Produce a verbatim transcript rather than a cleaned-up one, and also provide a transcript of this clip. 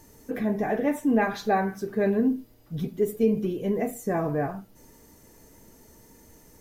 bekannte Adressen nachschlagen zu können, gibt es den D N S Server.